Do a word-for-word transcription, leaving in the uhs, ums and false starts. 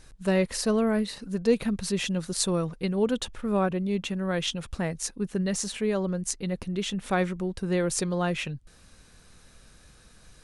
They accelerate the decomposition of the soil in order to provide a new generation of plants with the necessary elements in a condition favourable to their assimilation.